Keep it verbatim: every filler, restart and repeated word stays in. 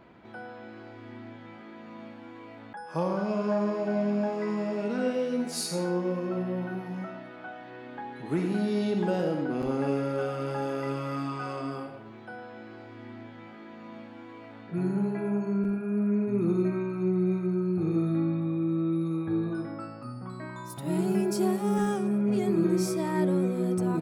Heart and soul, remember Ooh. Stranger in the shadow, the dark